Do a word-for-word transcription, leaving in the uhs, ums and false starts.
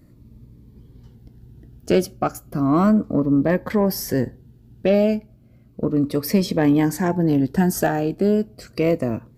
재즈 박스 턴, 오른발 크로스, 백, 오른쪽 세 시 방향 사분의 일 턴 사이드, 투게더.